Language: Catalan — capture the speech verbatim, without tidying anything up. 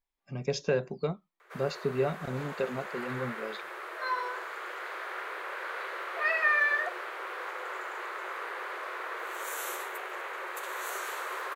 En aquesta època, va estudiar en un internat de llengua anglesa.